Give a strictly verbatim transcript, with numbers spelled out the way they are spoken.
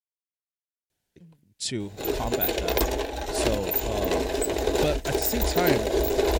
to combat that. So, uh, but at the same time,